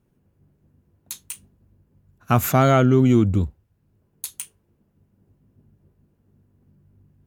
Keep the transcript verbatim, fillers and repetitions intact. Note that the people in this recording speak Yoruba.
Afárá lórí odò.